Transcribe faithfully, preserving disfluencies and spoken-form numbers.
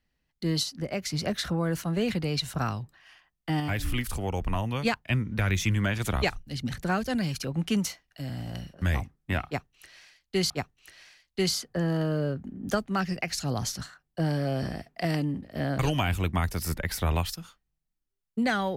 Dus de ex is ex geworden vanwege deze vrouw. Uh, hij is verliefd geworden op een ander. Ja. En daar is hij nu mee getrouwd. Ja, daar is hij mee getrouwd en daar heeft hij ook een kind uh, mee. Van. Ja. ja. Dus ja. Dus uh, dat maakt het extra lastig. Uh, en, uh, Waarom eigenlijk maakt het het extra lastig? Nou,